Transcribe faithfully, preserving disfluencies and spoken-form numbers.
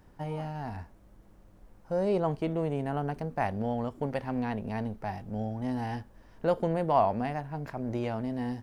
ไอ้ย่าเฮ้ยลองคิดดูดีนะเรานัดกันแปดโมงแล้วคุณไปทำงานอีกงานหนึ่งแปดโมงเนี่ยนะแล้วคุณไม่บอกแม้กระทั่งคำเดียวเนี่ยนะ